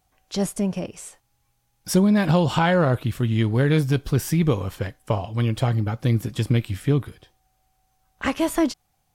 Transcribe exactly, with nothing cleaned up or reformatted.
just in case. So in that whole hierarchy for you, where does the placebo effect fall when you're talking about things that just make you feel good? I guess I